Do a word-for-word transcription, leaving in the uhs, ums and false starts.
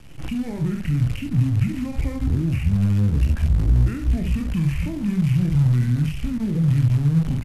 qui avec l'équipe de Vive la Presse. Et pour cette fin de journée, c'est le rendez-vous.